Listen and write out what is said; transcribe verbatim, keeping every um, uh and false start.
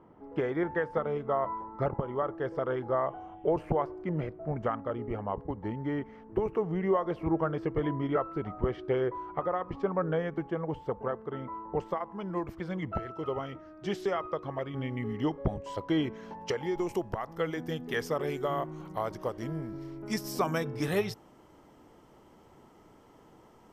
Career कैसा रहेगा, घर परिवार कैसा रहेगा और स्वास्थ्य की महत्वपूर्ण जानकारी भी हम आपको देंगे। दोस्तों, वीडियो आगे शुरू करने से पहले मेरी आपसे रिक्वेस्ट है, अगर आप इस चैनल पर नए हैं तो चैनल को सब्सक्राइब करें और साथ में नोटिफिकेशन की बेल को दबाएं, जिससे आप तक हमारी नई नई वीडियो पहुंच सके। चलिए दोस्तों, बात कर लेते हैं कैसा रहेगा आज का दिन। इस समय ग्रह